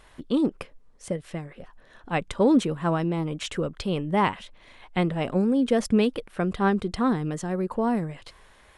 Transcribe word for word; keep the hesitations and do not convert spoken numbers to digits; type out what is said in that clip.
"Ink," said Faria. "I told you how I managed to obtain that, and I only just make it from time to time as I require it."